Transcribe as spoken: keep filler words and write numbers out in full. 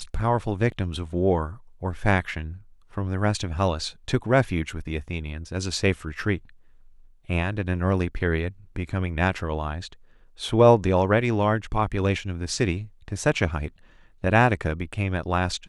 powerful victims of war or faction from the rest of Hellas took refuge with the Athenians as a safe retreat, and in an early period, becoming naturalized, swelled the already large population of the city to such a height that Attica became at last